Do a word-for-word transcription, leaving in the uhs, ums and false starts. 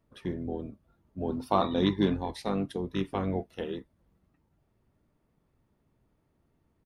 屯門門法里勸學生早啲返屋企